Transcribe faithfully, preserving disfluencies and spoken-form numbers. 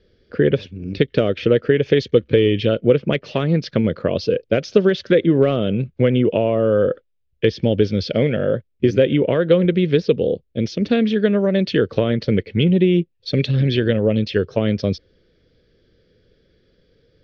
Create a mm-hmm. TikTok? Should I create a Facebook page? What if my clients come across it? That's the risk that you run when you are a small business owner, is that you are going to be visible. And sometimes you're going to run into your clients in the community. Sometimes you're going to run into your clients on